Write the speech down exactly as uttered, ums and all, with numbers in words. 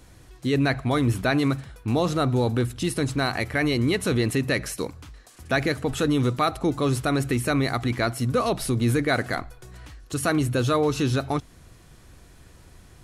Jednak moim zdaniem można byłoby wcisnąć na ekranie nieco więcej tekstu. Tak jak w poprzednim wypadku korzystamy z tej samej aplikacji do obsługi zegarka. Czasami zdarzało się, że on